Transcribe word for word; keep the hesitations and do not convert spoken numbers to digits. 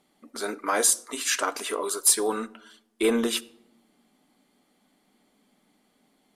sind meist nichtstaatliche Organisationen, ähnlich